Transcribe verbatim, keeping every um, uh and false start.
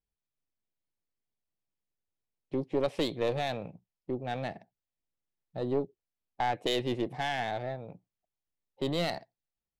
ยุคจูราสสิกเลยเพื่อนยุคนั้นน่ะอายุ อาร์ เจ สี่สิบห้าเพื่อนทีเนี้ย